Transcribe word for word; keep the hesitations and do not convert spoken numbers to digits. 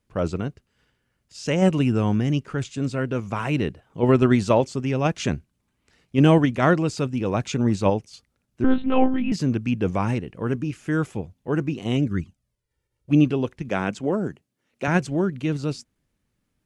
president. Sadly, though, many Christians are divided over the results of the election. You know, regardless of the election results, there is no reason to be divided or to be fearful or to be angry. We need to look to God's Word. God's Word gives us